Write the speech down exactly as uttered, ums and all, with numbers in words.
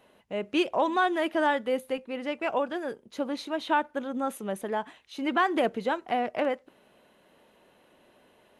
E, bir onlar ne kadar destek verecek ve orada da çalışma şartları nasıl mesela? Şimdi ben de yapacağım. E, evet,